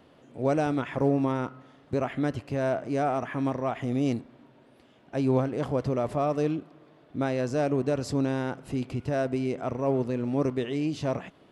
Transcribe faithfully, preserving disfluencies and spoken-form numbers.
ولا محروما برحمتك يا أرحم الراحمين. أيها الإخوة الأفاضل، ما يزال درسنا في كتاب الروض المربع شرح